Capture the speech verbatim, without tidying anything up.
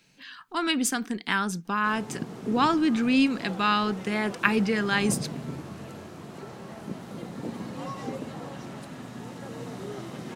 or maybe something else. But while we dream about that idealized